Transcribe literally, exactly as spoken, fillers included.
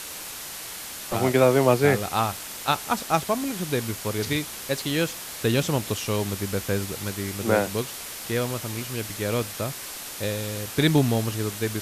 Θα πούμε και τα δύο μαζί. Αλλά, α, α, ας, ας πάμε λίγο στο Day Before, γιατί έτσι κι αλλιώς τελειώσαμε από το show με την Bethesda, με, τη, με το ναι. Xbox και είπαμε θα μιλήσουμε για επικαιρότητα. Ε, πριν πούμε όμως για το Day